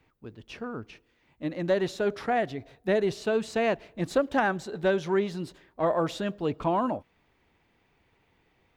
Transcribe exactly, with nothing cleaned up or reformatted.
with the church. And, and that is so tragic. That is so sad. And sometimes those reasons are, are simply carnal.